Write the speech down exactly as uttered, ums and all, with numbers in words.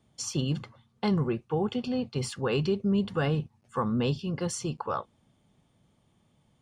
received and reportedly dissuaded Midway from making a sequel.